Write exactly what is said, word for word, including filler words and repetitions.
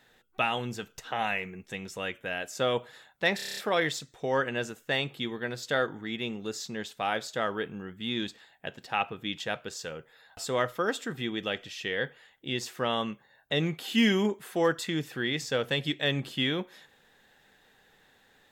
bounds of time and things like that. So thanks for all your support. And as a thank you, we're going to start reading listeners' five-star written reviews at the top of each episode. So our first review we'd like to share is from N Q four two three. So thank you, N Q.